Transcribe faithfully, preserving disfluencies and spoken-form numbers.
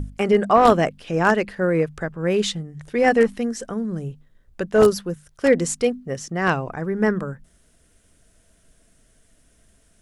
And in all that chaotic hurry of preparation, three other things only, but those with clear distinctness now I remember.